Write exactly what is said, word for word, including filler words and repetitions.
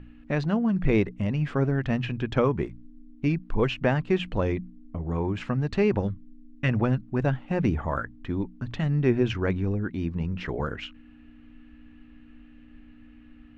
As no one paid any further attention to Toby, he pushed back his plate, arose from the table, and went with a heavy heart to attend to his regular evening chores.